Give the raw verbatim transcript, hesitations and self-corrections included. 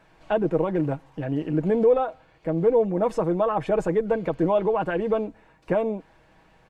ادت الراجل ده. يعني الاثنين دول كان بينهم منافسه في الملعب شرسه جدا. كابتن وائل جمعه تقريبا كان